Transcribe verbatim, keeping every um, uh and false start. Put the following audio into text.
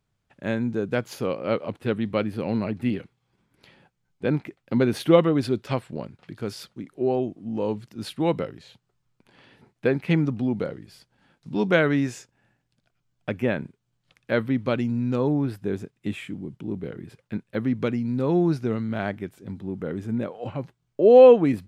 And uh, that's uh, up to everybody's own idea. Then, but the strawberries were a tough one because we all loved the strawberries. Then came the blueberries. The blueberries, again, everybody knows there's an issue with blueberries, and everybody knows there are maggots in blueberries, and there have always